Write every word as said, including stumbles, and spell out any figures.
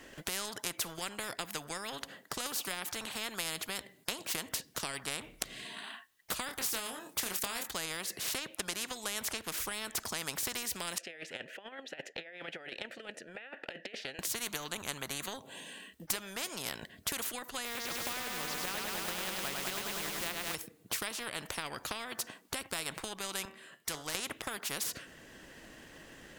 Build Its Wonder of the World, Close Drafting, Hand Management, Ancient card game. Carcassonne, two to five players, shape the medieval landscape of France, claiming cities, monasteries, and farms. That's area majority influence, map addition, city building, and medieval. Dominion, two to four players, acquire the most valuable land by building your deck with treasure and power cards, deck bag and pool building. Delayed purchase,